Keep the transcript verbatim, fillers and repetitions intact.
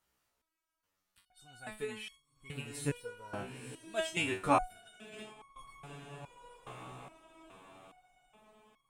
As soon as I finish taking a sip of uh, much needed coffee.